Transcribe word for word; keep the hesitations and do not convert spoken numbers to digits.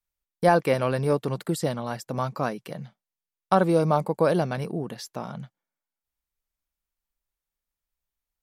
Jälkeen olen joutunut kyseenalaistamaan kaiken, arvioimaan koko elämäni uudestaan.